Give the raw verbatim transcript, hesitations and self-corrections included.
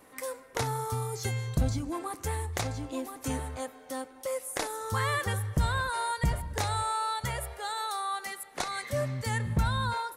Composure. Told you one more time. Told you one more time. If you effed up, it's on. When it's gone, it's gone, it's gone, it's gone. You did wrong.